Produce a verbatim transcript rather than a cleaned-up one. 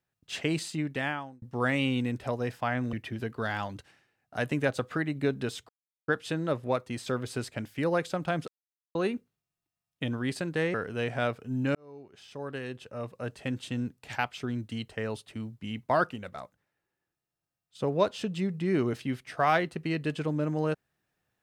chase you down brain until they finally to the ground. I think that's a pretty good description of what these services can feel like sometimes. In recent days, they have no shortage of attention capturing details to be barking about. So what should you do if you've tried to be a digital minimalist